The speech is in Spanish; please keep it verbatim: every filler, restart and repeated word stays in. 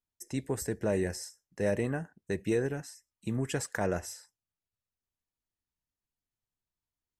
tipos de playas: de arena, de piedras y muchas calas.